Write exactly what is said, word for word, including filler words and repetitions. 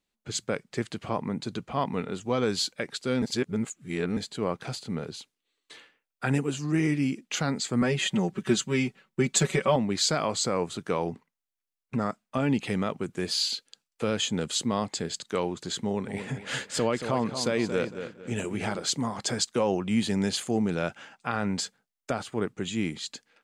perspective, department to department, as well as external to our customers. And it was really transformational because we, we took it on. We set ourselves a goal. Now, I only came up with this version of Smartest goals this morning. so I so can't, I can't say, say that, that, you know, we had a Smartest goal using this formula and that's what it produced.